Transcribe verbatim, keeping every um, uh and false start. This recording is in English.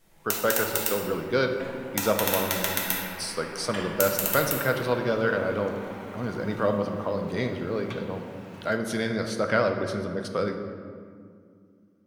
Prospectus is still really good. He's up among it's like some of the best defensive catches altogether, and I don't, I don't think there's any problem with him calling games, really. I don't, I haven't seen anything that stuck out like what he seems a mixed bag.